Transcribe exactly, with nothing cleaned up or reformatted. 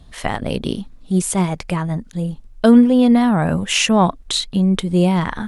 fair lady," he said gallantly. "Only an arrow shot into the air